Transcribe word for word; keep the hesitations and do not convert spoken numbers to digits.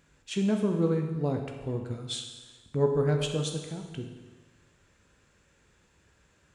She never really liked poor Gus, nor perhaps does the captain.